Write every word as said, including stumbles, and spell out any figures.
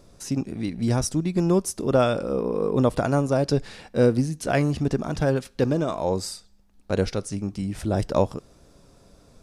Wie, wie hast du die genutzt? Oder und auf der anderen Seite, äh, wie sieht es eigentlich mit dem Anteil der Männer aus bei der Stadt Siegen, die vielleicht auch